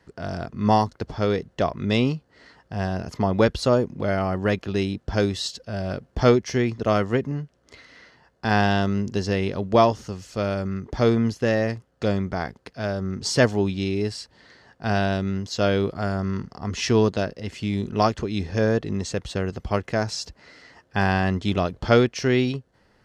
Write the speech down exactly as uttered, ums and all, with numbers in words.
uh, mark the poet dot me. Uh, that's my website where I regularly post uh, poetry that I've written. Um, there's a, a wealth of um, poems there going back um, several years. Um, so um, I'm sure that if you liked what you heard in this episode of the podcast and you like poetry,